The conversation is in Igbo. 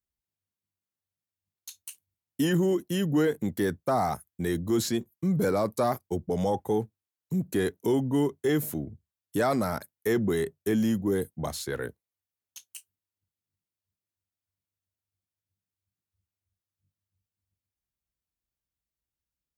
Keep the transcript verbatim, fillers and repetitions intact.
Ihu igwe nke taa na-egosi mbelata okpomọkụ nke ogo efu yana egbe eluigwe gbasiri.